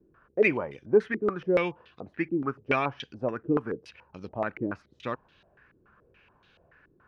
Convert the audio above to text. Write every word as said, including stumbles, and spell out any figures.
Anyway, this week on the show, I'm speaking with Josh Zelikovic of the podcast Start.